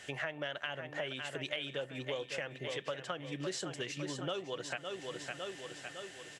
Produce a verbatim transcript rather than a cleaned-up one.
Hangman Adam Page for the A E W World Championship. By the time you listen to this, you will know what has happened.